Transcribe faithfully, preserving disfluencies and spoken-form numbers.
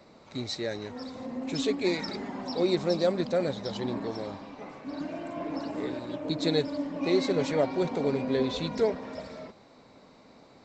quince años. Yo sé que hoy el Frente Amplio está en una situación incómoda. El Pichet-N T se lo lleva puesto con un plebiscito